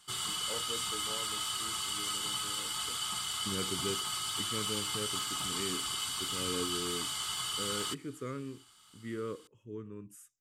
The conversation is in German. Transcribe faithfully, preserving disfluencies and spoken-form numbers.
Auch wenn es so warm ist, durchzugehen oder so, weißt du? Ja, komplett. Ich meine, der Pferd ist eh total, also, äh, ich würde sagen, wir holen uns